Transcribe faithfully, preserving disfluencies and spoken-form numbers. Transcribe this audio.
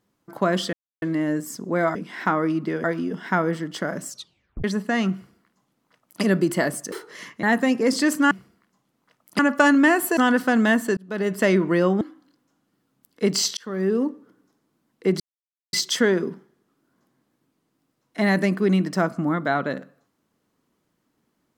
question is, where are you? How are you doing? Are you? How is your trust? Here's the thing. It'll be tested. And I think it's just not, not a fun message. Not a fun message, but it's a real one. It's true. It's true. And I think we need to talk more about it.